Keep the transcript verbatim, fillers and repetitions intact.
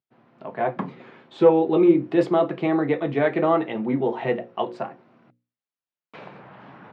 Okay, so let me dismount the camera, get my jacket on, and we will head outside.